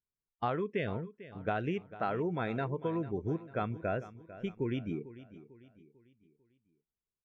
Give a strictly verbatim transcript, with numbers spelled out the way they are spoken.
আৰু তেওঁ গালিত তাৰো মাইনাহঁতৰো বহুত কাম কাজ সি কৰি দিয়ে।